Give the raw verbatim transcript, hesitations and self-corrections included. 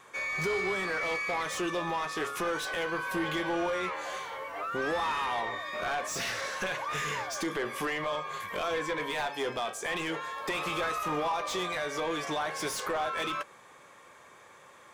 The winner of Monster the Monster first ever free giveaway. Wow, that's stupid Primo. Oh, he's gonna be happy about this. Anywho, thank you guys for watching. As always, like, subscribe. Eddie